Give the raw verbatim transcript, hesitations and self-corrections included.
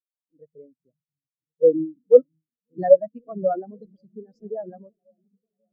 referencia. Eh, bueno, la verdad es que cuando hablamos de posicionarse, hablamos